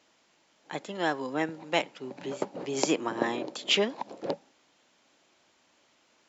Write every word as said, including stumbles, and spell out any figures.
I think I will went back to vis visit my teacher